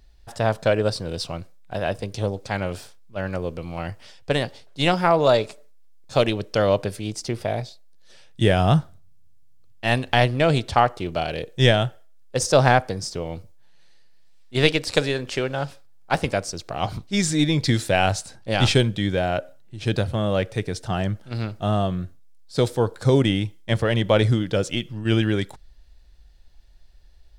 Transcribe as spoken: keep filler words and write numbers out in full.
have to have Cody listen to this one. I, I think he'll kind of learn a little bit more. But you know, do you know how like Cody would throw up if he eats too fast? Yeah. And I know he talked to you about it. Yeah. It still happens to him. You think it's because he didn't chew enough? I think that's his problem. He's eating too fast. Yeah. He shouldn't do that. He should definitely like take his time. Mm-hmm. Um, so for Cody and for anybody who does eat really, really quick,